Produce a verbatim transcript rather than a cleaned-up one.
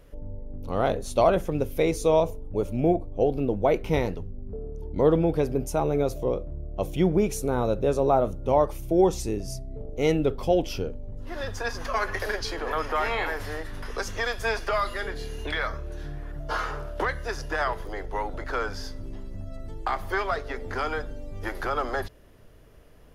All right, started from the face-off with Mook holding the white candle. Murder Mook has been telling us for a few weeks now that there's a lot of dark forces in the culture. Get into this dark energy, though. No dark mm. energy. Let's get into this dark energy. Yeah. Break this down for me, bro, because I feel like you're gonna, you're gonna mention